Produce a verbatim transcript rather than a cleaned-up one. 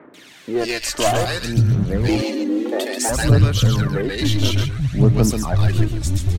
Jetzt try and maybe establish a relationship with an archivist.